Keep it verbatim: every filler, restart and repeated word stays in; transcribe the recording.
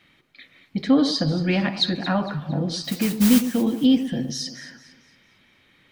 It also reacts with alcohols to give methyl ethers.